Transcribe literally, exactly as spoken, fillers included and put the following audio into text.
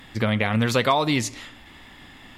going down. And there's like all these